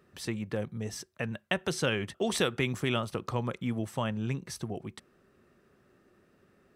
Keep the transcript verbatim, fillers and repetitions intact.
so you don't miss an episode. Also at being freelance dot com, you will find links to what we do.